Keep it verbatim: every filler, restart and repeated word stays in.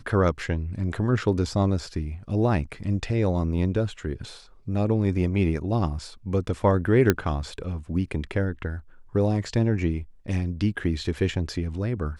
Corruption and commercial dishonesty alike entail on the industrious not only the immediate loss, but the far greater cost of weakened character, relaxed energy, and decreased efficiency of labor.